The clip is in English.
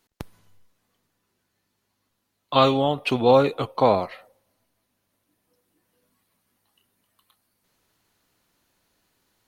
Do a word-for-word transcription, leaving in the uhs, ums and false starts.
I want to buy a car.